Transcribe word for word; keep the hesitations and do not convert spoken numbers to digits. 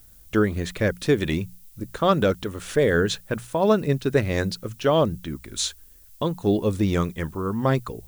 During his captivity, the conduct of affairs had fallen into the hands of John Ducas, uncle of the young Emperor Michael.